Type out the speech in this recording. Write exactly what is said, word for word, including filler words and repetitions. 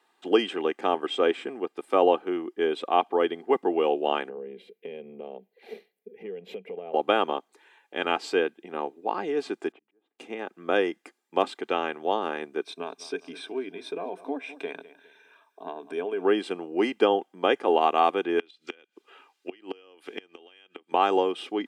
leisurely conversation with the fellow who is operating Whippoorwill wineries in uh, here in central Alabama. And I said, you know, why is it that you can't make muscadine wine that's not sicky sweet? And he said, oh, of course you can. Uh, the only reason we don't make a lot of it is that we live in the land of Milo sweet